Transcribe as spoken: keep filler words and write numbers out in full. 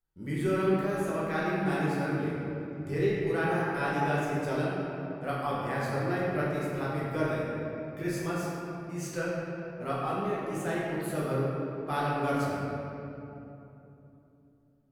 मिजोरमका समकालीन मानिसहरूले धेरै पुराना आदिवासी चलन र अभ्यासहरूलाई प्रतिस्थापित गर्दै क्रिसमस, इस्टर र अन्य इसाई उत्सवहरू पालन गर्छन्।